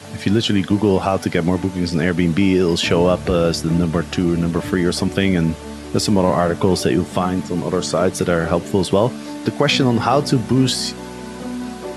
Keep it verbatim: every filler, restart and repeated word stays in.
If you literally Google how to get more bookings on Airbnb, it'll show up as the number two or number three or something. And there's some other articles that you'll find on other sites that are helpful as well. The question on how to boost